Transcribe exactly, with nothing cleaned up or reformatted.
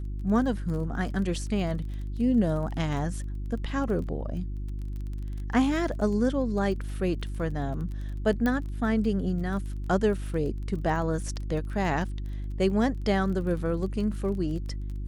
one of whom I understand you know as the Powder Boy. I had a little light freight for them, but not finding enough other freight to ballast their craft, they went down the river looking for wheat